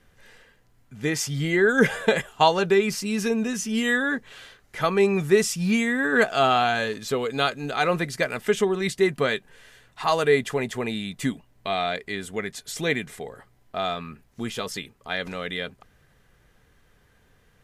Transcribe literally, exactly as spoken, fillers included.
this year, holiday season this year, coming this year. Uh, so not, I don't think it's got an official release date, but holiday twenty twenty-two uh, is what it's slated for. Um, we shall see. I have no idea.